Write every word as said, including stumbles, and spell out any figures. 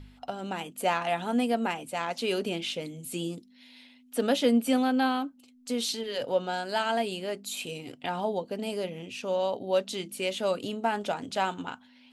呃买家，然后那个买家就有点神经，怎么神经了呢？就是我们拉了一个群，然后我跟那个人说，我只接受英镑转账嘛，